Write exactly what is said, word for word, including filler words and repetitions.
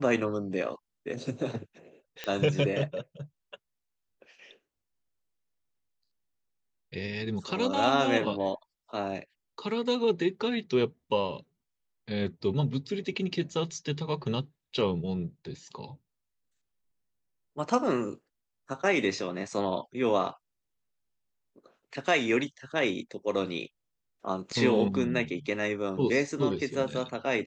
杯飲むんだよって感じで。えー、でも体が、ラーメンも、はい。体がでかいとやっぱ、えっと、まあ、物理的に血圧って高くなっちゃうもんですか？まあ多分、高いでしょうね。その、要は、高い、より高いところに、あのう血を送んなきゃいん。けない分、そう、ベースそうですの血圧はよね。高い